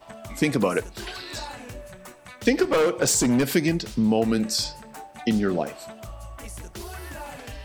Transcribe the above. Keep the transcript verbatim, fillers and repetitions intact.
Think about it. Think about a significant moment in your life.